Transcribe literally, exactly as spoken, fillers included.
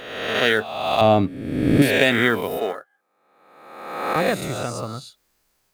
Player, um, it's been here before. I got two cents on this.